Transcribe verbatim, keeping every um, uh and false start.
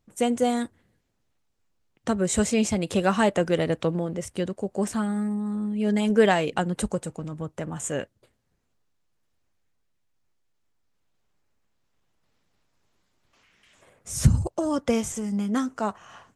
全然多分初心者に毛が生えたぐらいだと思うんですけど、ここさん、よねんぐらい、あの、ちょこちょこ登ってます。そうですね。なんか、